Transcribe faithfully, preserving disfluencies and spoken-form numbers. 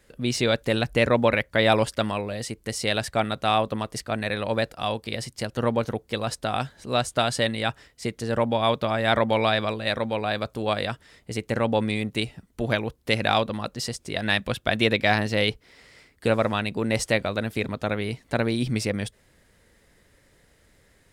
visio, että lähtee roborekka jalostamolle ja sitten siellä skannataan automaattiskannerilla ovet auki ja sitten sieltä robotrukki lastaa, lastaa sen ja sitten se roboauto ajaa robolaivalle ja robolaiva tuo ja, ja sitten robomyyntipuhelut tehdään automaattisesti ja näin poispäin. Tietenkään se ei, kyllä varmaan niin kuin Nesteen kaltainen firma tarvii, tarvii ihmisiä myös.